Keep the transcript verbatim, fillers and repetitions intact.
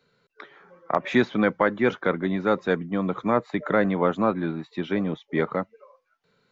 Общественная поддержка Организации Объединенных Наций крайне важна для достижения успеха.